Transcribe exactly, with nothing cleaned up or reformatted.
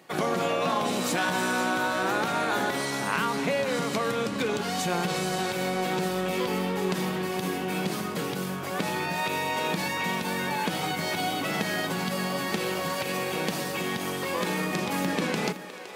For a long time, I'm here for a good time.